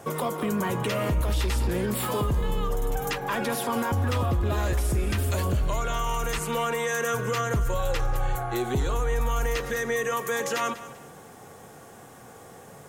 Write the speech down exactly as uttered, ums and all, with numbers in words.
Copy my girl cause she's slim full. I just wanna blow up like seafood. All I want is money and I'm grinding for it. If you owe me money, pay me, don't pay tram.